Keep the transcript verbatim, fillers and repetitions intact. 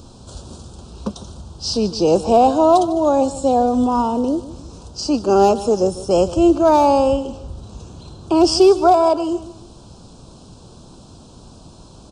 She just had her award ceremony. She going to the second grade, and she ready.